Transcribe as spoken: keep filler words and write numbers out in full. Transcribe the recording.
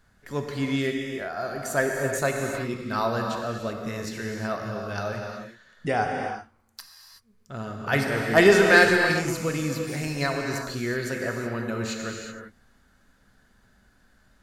encyclopedic, uh, encyclopedic knowledge of like the history of Hill, Hill Valley. Yeah. Um, I I just imagine when he's when he's hanging out with his peers, like everyone knows Strickland.